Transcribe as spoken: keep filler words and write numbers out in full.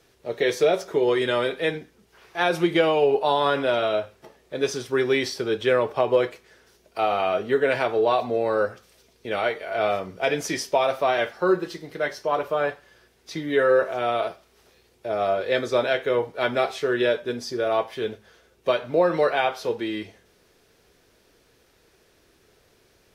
Okay, so that's cool, you know, and, and as we go on, uh, and this is released to the general public, uh, you're going to have a lot more, you know, I, um, I didn't see Spotify. I've heard that you can connect Spotify to your uh, uh, Amazon Echo. I'm not sure yet, didn't see that option, but more and more apps will be